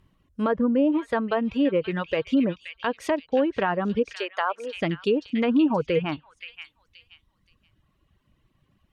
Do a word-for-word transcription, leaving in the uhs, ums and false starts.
मधुमेह संबंधी रेटिनोपैथी में अक्सर कोई प्रारंभिक चेतावनी संकेत नहीं होते हैं।